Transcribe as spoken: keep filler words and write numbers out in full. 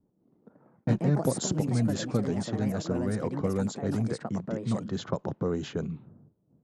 An airport spokesman described the incident as a rare occurrence, adding that it did not disrupt operation.